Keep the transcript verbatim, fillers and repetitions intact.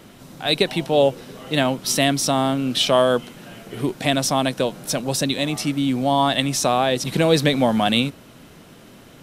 I get people, you know, Samsung, Sharp, who, Panasonic, they'll send, we'll send you any T V you want, any size. You can always make more money.